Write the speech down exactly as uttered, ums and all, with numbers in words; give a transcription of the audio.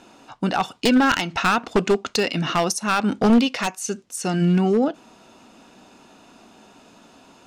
und auch immer ein paar Produkte im Haus haben, um die Katze zur Not